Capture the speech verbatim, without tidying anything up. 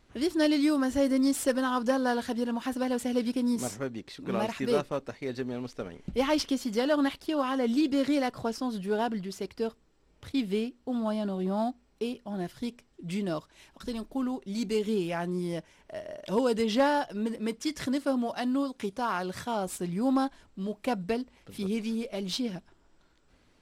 ضيفنا لليوم السيد أنيس بن عبد الله الخبير المحاسبة. اهلا وسهلا بك أنيس. مرحبا بك، شكرا على الاستضافة وتحية جميع المستمعين. يعيشك سيدي. alors نحكيو على libérer la croissance durable du secteur privé au Moyen-Orient et en Afrique du Nord. وقت اللي نقولوا libérer يعني هو ديجا من التيتر نفهموا أنه القطاع الخاص اليوم مكبل في هذه الجهة.